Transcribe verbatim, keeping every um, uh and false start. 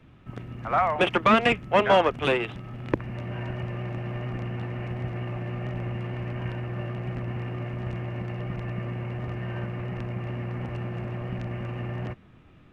Hello? Mister Bundy, one yeah. moment, please.